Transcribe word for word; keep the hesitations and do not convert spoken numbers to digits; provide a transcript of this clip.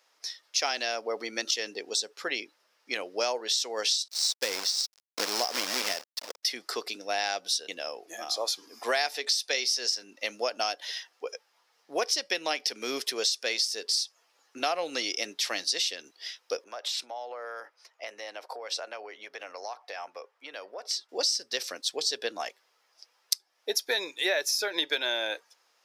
China, where we mentioned it was a pretty, you know, well-resourced space. With a lot, I mean, we had two cooking labs, you know, yeah, it's um, awesome. graphic spaces and, and whatnot. What's it been like to move to a space that's not only in transition, but much smaller? And then, of course, I know you've been in a lockdown, but, you know, what's what's the difference? What's it been like? It's been, yeah, it's certainly been a